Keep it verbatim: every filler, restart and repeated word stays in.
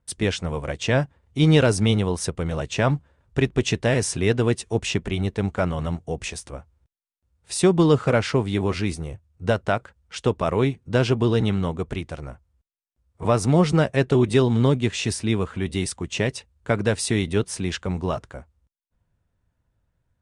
спешного врача и не разменивался по мелочам, предпочитая следовать общепринятым канонам общества. Все было хорошо в его жизни, да так, что порой даже было немного приторно. Возможно, это удел многих счастливых людей скучать, когда все идет слишком гладко.